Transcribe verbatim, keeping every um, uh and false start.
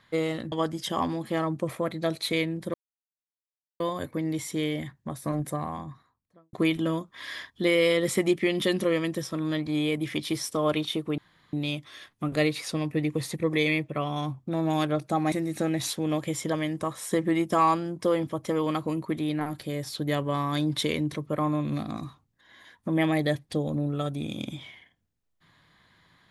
Ehm, diciamo che era un po' fuori dal centro e quindi sì, abbastanza tranquillo. Le le sedi più in centro ovviamente sono negli edifici storici, quindi magari ci sono più di questi problemi, però non ho in realtà mai sentito nessuno che si lamentasse più di tanto. Infatti avevo una coinquilina che studiava in centro, però non non mi ha mai detto nulla di